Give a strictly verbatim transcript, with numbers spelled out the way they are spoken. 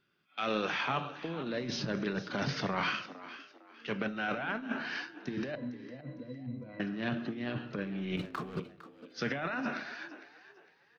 Al-haqqu laisa bil kathrah. Kebenaran tidak banyaknya pengikut. Sekarang